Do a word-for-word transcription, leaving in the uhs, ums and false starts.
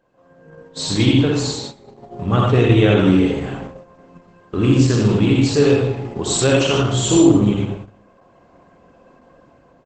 Svitac materijalijenja, licem u lice u svečan sud njim.